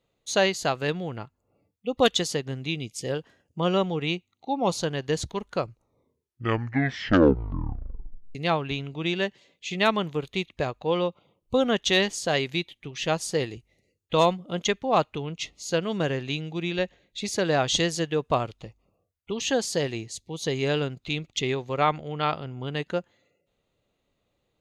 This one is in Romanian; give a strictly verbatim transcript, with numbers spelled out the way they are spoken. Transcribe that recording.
Să-i să avem una. După ce se gândi nițel, mă lămuri cum o să ne descurcăm. Ne-am dus seama. Țineau lingurile și ne-am învârtit pe acolo până ce s-a ivit tușa selii. Tom începu atunci să numere lingurile și să le așeze deoparte. Tușă, Sally, spuse el în timp ce eu văram una în mânecă,